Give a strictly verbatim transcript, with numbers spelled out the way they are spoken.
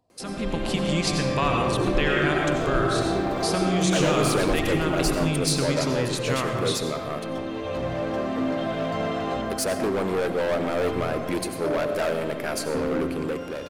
Some people keep yeast in bottles, but they are apt to burst. Some use jugs, but they cannot be cleaned so easily as jars. Exactly one year ago, I married my beautiful wife Daria in a castle overlooking Lake Bled.